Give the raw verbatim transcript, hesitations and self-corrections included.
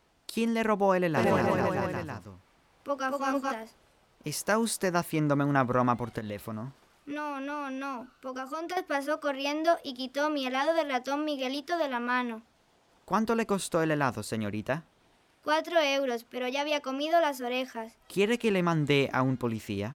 ¿Quién le robó el helado? El helado. Pocahontas. ¿Está usted haciéndome una broma por teléfono? No, no, no. Pocahontas pasó corriendo y quitó mi helado del ratón Miguelito de la mano. ¿Cuánto le costó el helado, señorita? Cuatro euros, pero ya había comido las orejas. ¿Quiere que le mande a un policía?